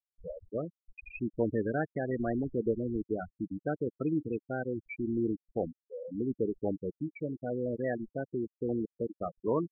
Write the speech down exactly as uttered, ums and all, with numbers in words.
și Confederația are mai multe domenii de activitate, printre care și Milcom. Military Competition, care în realitate este un heptatlon